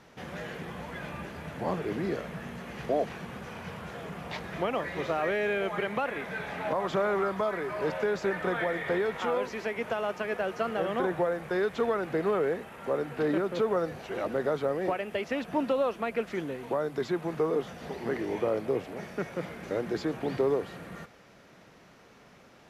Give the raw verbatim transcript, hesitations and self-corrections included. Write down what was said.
Madre mía. Oh. Bueno, pues a ver Brent Barry. Vamos a ver Brent Barry. Este es entre cuarenta y ocho... A ver si se quita la chaqueta del chándal o no. Entre cuarenta y ocho y cuarenta y nueve, ¿eh? cuarenta y ocho, cuarenta... Sí, hazme caso a mí. cuarenta y seis punto dos, Michael Finley. cuarenta y seis punto dos. Me he equivocado en dos, ¿no? cuarenta y seis punto dos.